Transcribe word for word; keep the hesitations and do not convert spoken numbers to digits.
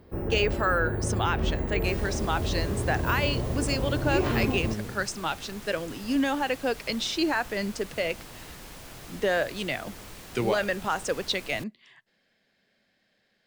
gave her some options. I gave her some options that I was able to cook. I gave her some options that only you know how to cook, and she happened to pick the, you know, the lemon pasta with chicken.